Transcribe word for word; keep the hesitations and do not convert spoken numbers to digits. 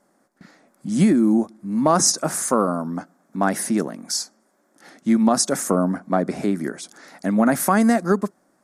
You must affirm my feelings. You must affirm my behaviors. And when I find that group of